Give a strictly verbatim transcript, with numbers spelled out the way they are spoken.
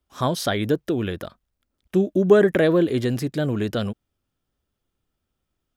हांव साई दत्त उलयतां. तूं उबर ट्रॅव्हल एजन्सींतल्यान उलयता न्हूं?